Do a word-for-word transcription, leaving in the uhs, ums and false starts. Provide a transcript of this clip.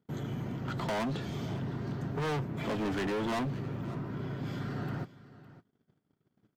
I can't. Well, does my videos on?